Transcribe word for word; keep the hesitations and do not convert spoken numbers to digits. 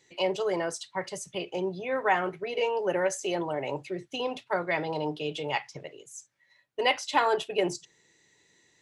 Angelenos to participate in year-round reading, literacy, and learning through themed programming and engaging activities. The next challenge begins